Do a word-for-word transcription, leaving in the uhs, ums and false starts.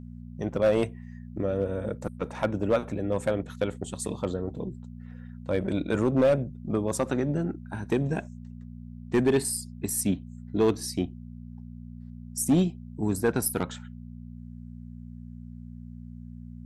انت بقى ايه ما تحدد الوقت، لانه فعلا بتختلف من شخص لاخر زي ما انت قلت. طيب الرود ماب ببساطه جدا هتبدا تدرس السي، لغه السي سي والداتا ستراكشر.